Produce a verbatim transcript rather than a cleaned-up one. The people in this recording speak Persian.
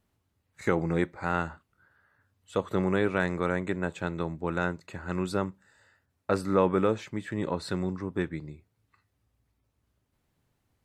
خیابونای پهن، ساختمونای رنگارنگ نچندان بلند که هنوزم از لابلاش میتونی آسمون رو ببینی.